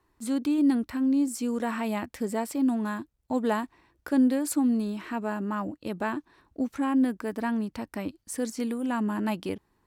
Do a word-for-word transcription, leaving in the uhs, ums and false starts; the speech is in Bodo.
जुदि नोंथांनि जिउ राहाया थोजासे नङा, अब्ला खोन्दो समनि हाबा माव एबा उफ्रा नोगोद रांनि थाखाय सोरजिलु लामा नागिर।